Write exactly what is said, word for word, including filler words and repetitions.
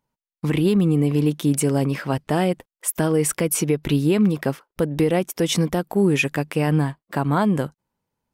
Времени на великие дела не хватает, стала искать себе преемников, подбирать точно такую же, как и она, команду.